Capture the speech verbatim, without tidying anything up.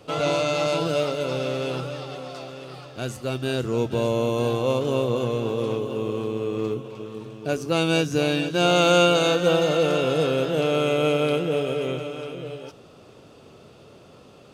از غم رباب از غم زینب